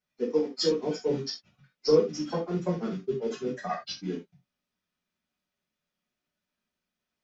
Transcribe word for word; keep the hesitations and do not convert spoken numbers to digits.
der Produktion aufkommt, sollten Sie von Anfang an mit offenen Karten spielen.